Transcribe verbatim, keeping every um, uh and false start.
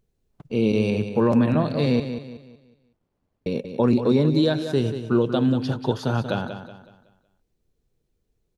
Eh, por lo menos eh, eh, hoy, hoy en día se explotan muchas cosas acá.